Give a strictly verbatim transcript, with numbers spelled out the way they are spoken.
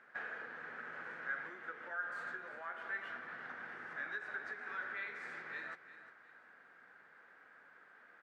and move the parts to the wash station. In this particular case, it's